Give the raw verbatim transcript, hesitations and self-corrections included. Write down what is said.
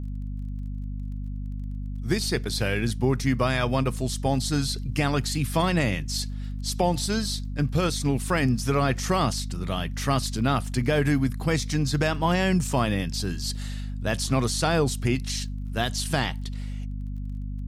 This episode is brought to you by our wonderful sponsors, Galaxy Finance. Sponsors and personal friends that I trust, that I trust enough to go to with questions about my own finances. That's not a sales pitch, that's fact.